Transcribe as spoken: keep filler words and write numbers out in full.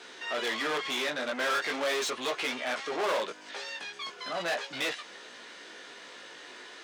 are their European and American ways of looking at the world. And on that myth